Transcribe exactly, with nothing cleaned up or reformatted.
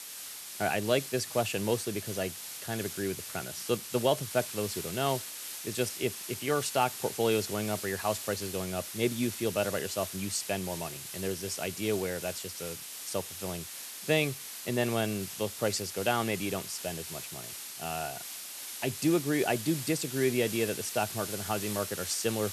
All right, I like this question mostly because I kind of agree with the premise. So the wealth effect, for those who don't know, is just if, if your stock portfolio is going up or your house price is going up, maybe you feel better about yourself and you spend more money. And there's this idea where that's just a self-fulfilling thing. And then when those prices go down, maybe you don't spend as much money. Uh, I do agree. I do disagree with the idea that the stock market and the housing market are similar